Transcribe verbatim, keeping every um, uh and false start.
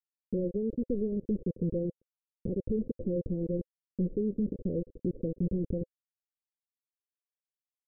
There are one cup of rice and chicken broth, add a pinch of curry powder, and freeze into toast with salt and pepper.